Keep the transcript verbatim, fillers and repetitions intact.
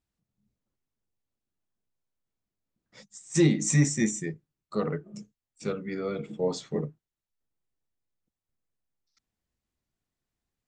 Sí, sí, sí, sí, correcto. Se olvidó del fósforo.